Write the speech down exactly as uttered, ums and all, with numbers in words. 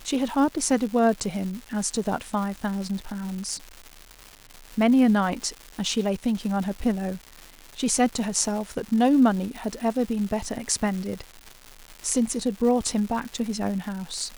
She had hardly said a word to him as to that five thousand pounds. Many a night, as she lay thinking on her pillow, she said to herself that no money had ever been better expended, since it had brought him back to his own house.